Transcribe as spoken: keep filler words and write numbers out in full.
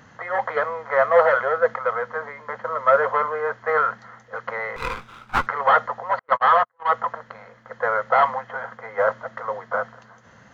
Digo que ya, que ya no salió desde que le rete así, me echan la madre, fue el güey este, el, el que, aquel vato, ¿cómo se llamaba? Aquel vato que, que, que te retaba mucho, es que ya hasta que lo agüitaste.